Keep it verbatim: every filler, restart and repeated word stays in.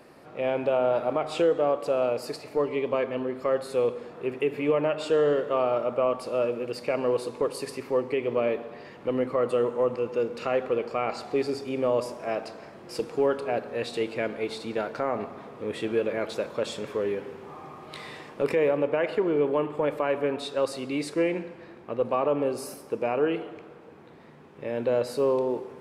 And uh, I'm not sure about uh, sixty-four gigabyte memory cards, so if, if you are not sure uh, about uh, if this camera will support sixty-four gigabyte memory cards or, or the, the type or the class, please just email us at support at s j cam h d dot com and we should be able to answer that question for you. Okay, on the back here we have a one point five inch L C D screen. On the bottom is the battery. And uh, so